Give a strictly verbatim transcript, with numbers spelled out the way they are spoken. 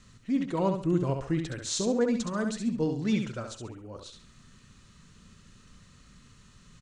He'd gone through the pretense so many times he believed that's what he was.